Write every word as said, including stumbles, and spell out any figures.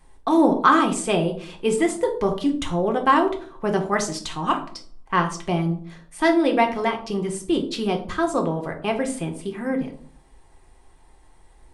"Oh, I say, is this the book you told about, where the horses talked?" asked Ben, suddenly recollecting the speech he had puzzled over ever since he heard it.